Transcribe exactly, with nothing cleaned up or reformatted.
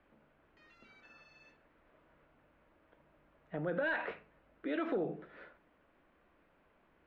And we're back. Beautiful.